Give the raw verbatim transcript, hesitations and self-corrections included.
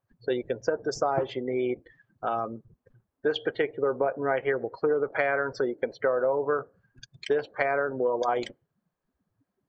So you can set the size you need. Um, this particular button right here will clear the pattern so you can start over. This pattern will allow you